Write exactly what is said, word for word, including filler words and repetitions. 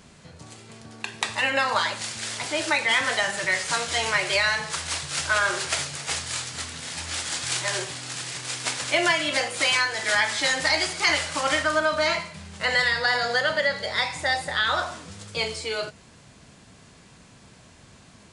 I don't know why. I think my grandma does it or something, my dad. Um, and it might even say on the directions. I just kind of coat it a little bit and then I let a little bit of the excess out into a